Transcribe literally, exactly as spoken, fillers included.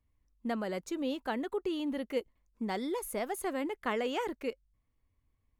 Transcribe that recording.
நம்ம லட்சுமி கன்னுக்குட்டி ஈந்திருக்கு. நல்லா செவ செவன்னு களையா இருக்கு.